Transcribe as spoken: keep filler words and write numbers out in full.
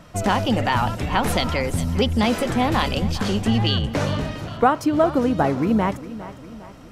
Talking about House Hunters, weeknights at ten on H G T V. Brought to you locally by Remax.